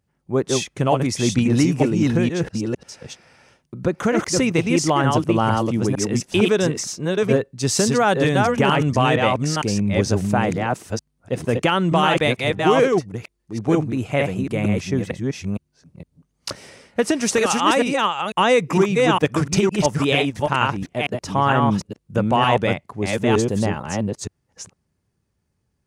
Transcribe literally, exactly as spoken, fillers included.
which It'll can obviously be legally purchased. But critics see the headlines of the last few weeks as evidence that Jacinda Ardern's gun buyback scheme was a failure. If the gun buyback had worked, we wouldn't be having gang shootings. It's interesting. It's interesting. I, I agreed with the critique of the Eighth Party at the time the buyback was first announced.